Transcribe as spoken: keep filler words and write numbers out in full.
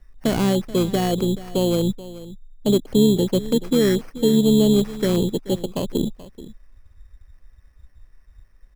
Her eyes were red and swollen, and it seemed as if her tears were even then restrained with difficulty.